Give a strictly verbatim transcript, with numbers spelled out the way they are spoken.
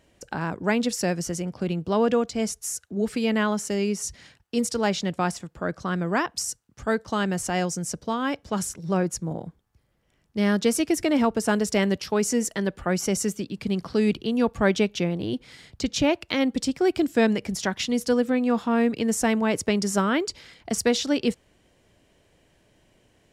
a range of services including blower door tests, woofie analyses, installation advice for ProClimber wraps, ProClimber sales and supply, plus loads more. Now, Jessica's going to help us understand the choices and the processes that you can include in your project journey to check and particularly confirm that construction is delivering your home in the same way it's been designed, especially if